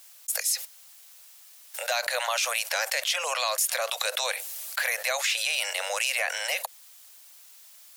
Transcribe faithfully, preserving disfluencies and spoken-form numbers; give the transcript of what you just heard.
Dacă majoritatea celorlalți traducători credeau și ei în nemurirea ne